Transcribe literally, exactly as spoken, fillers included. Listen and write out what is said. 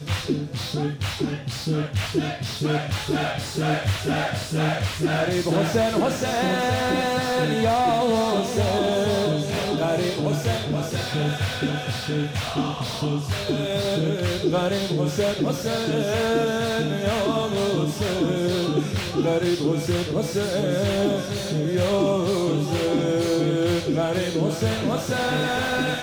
غريب حسين حسين يا حسين غريب حسين حسين غريب حسين حسين يا حسين غريب حسين حسين يا حسين غريب حسين حسين